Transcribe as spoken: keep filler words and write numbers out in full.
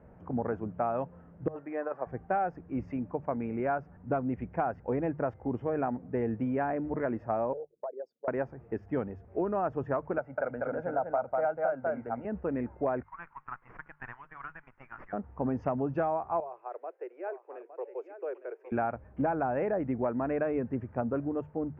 Como resultado, dos viviendas afectadas y cinco familias damnificadas. Hoy en el transcurso de la, del día hemos realizado varias, varias gestiones. Uno asociado con las intervenciones en la parte alta del deslizamiento, en el cual con el contratista que tenemos de obras de mitigación comenzamos ya a bajar material con el propósito de perfilar la ladera y de igual manera identificando algunos puntos